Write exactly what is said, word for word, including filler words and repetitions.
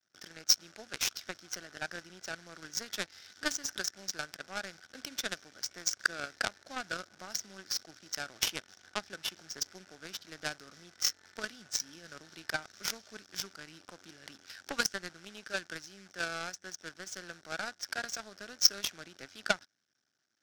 Bătrâneți din povești, fetițele de la grădinița numărul zece, găsesc răspuns la întrebare, în timp ce ne povestesc cap-coadă, basmul Scufița Roșie. Aflăm și cum se spun poveștile de adormit părinții în rubrica Jocuri, jucării, copilării. Povestea de duminică îl prezintă astăzi pe Vesel Împărat, care s-a hotărât să își mărite fiica